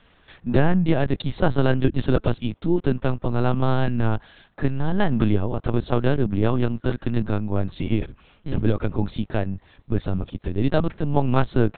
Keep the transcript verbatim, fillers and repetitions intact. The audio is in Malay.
Dan dia ada kisah selanjutnya selepas itu tentang pengalaman uh, kenalan beliau atau saudara beliau yang terkena gangguan sihir. Dan beliau akan kongsikan bersama kita. Jadi tanpa kita buang masa,